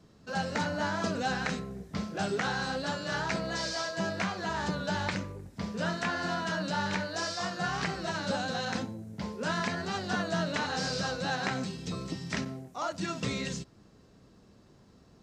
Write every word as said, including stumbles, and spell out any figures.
La la la la la la la la.